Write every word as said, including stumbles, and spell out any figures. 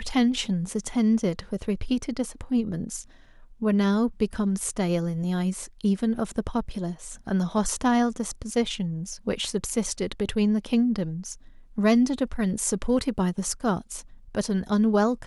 pretensions attended with repeated disappointments were now become stale in the eyes even of the populace, and the hostile dispositions which subsisted between the kingdoms rendered a prince supported by the Scots but an unwelcome